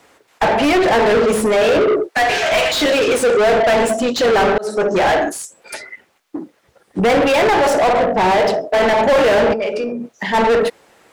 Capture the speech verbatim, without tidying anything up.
appeared under his name, but it actually is a work by his teacher Lampros Photiadis. When Vienna was occupied by Napoleon in eighteen